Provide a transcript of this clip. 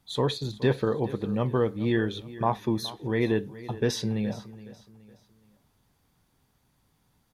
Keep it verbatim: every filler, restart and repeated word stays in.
Sources differ over the number of years Mahfuz raided Abyssinia.